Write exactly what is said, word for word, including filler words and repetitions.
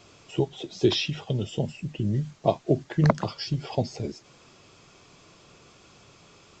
Source: ces chiffres ne sont soutenus par aucune archive française.